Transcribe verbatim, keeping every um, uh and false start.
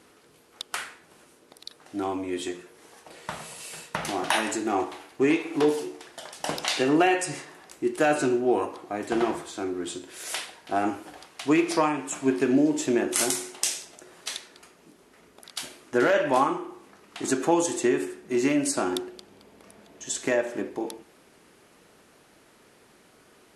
No music. Right, I don't know. We look. The L E D, it doesn't work. I don't know for some reason. Um, we tried with the multimeter. The red one is a positive, is inside. Just carefully put.